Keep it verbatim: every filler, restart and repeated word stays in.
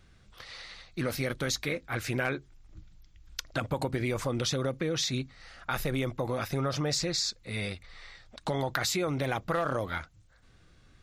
Y lo cierto es que, al final, tampoco pidió fondos europeos y hace bien poco, hace unos meses, eh, con ocasión de la prórroga